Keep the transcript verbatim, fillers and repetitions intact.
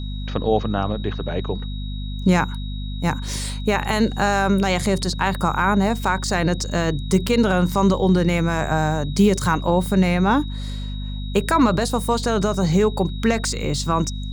van overname dichterbij komt. Ja, ja. ja en um, nou, je geeft dus eigenlijk al aan, hè, vaak zijn het uh, de kinderen van de ondernemer uh, die het gaan overnemen. Ik kan me best wel voorstellen dat het heel complex is, want